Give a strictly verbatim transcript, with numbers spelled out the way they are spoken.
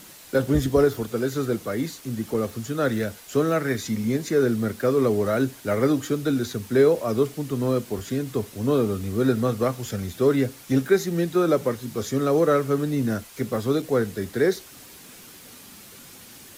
Las principales fortalezas del país, indicó la funcionaria, son la resiliencia del mercado laboral, la reducción del desempleo a dos punto nueve por ciento, uno de los niveles más bajos en la historia, y el crecimiento de la participación laboral femenina, que pasó de cuarenta y tres